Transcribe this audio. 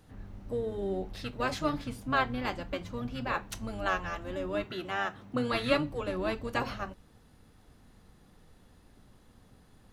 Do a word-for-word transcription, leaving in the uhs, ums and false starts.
กูคิดว่าช่วงคริสต์มาสนี่แหละจะเป็นช่วงที่แบบมึงลางานไว้เลยเว้ยปีหน้ามึงมาเยี่ยมกูเลยเว้ยกูจะพา